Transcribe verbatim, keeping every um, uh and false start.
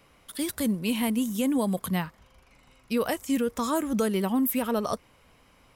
تحقيق مهني ومقنع يؤثر التعرض للعنف على الأطفال